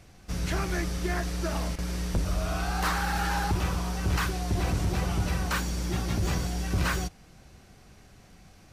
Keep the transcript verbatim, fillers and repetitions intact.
Come and get them!